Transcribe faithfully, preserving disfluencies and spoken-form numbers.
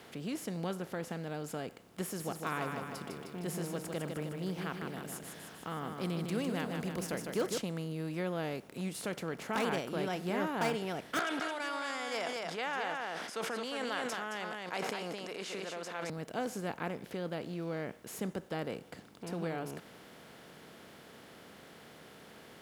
to Houston was the first time that I was like, this is what I want to do. This is what's going to bring me happiness. Um, and in doing that, when people start guilt shaming you, you're like, you start to retract. Fight it. Like, you're like, yeah. You're fighting. You're like, I'm doing what I want to do. Yeah. yeah. So for so me for in that, that time, time, I think, I think the issue that I was having with us is that I didn't feel that you were sympathetic mm-hmm. to where I was